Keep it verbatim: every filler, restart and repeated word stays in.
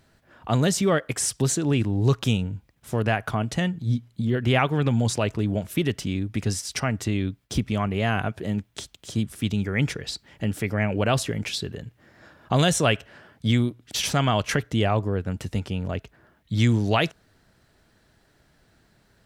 unless you are explicitly looking for that content, you're, the algorithm most likely won't feed it to you because it's trying to keep you on the app and keep feeding your interests and figuring out what else you're interested in. Unless like you somehow trick the algorithm to thinking like you like